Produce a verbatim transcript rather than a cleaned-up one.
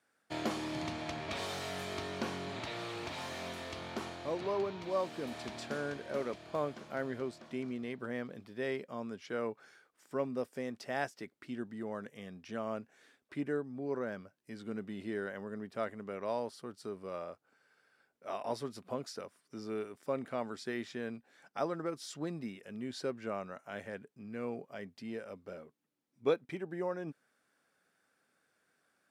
Hello and welcome to Turned Out a Punk. I'm your host, Damian Abraham, and today on the show, from the fantastic Peter Bjorn and John, Peter Murem is going to be here, and we're going to be talking about all sorts of uh, uh, all sorts of punk stuff. This is a fun conversation. I learned about Swindie, a new subgenre I had no idea about. But Peter Bjorn and